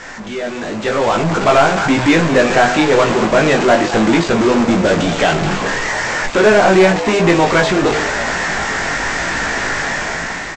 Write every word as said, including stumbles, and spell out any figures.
Bagian jeroan, kepala, bibir, dan kaki hewan kurban yang telah disembelih sebelum dibagikan. Saudara Aliansi Demokrasi untuk